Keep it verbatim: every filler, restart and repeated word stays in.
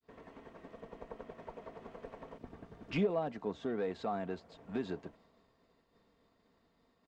Geological Survey scientists visit the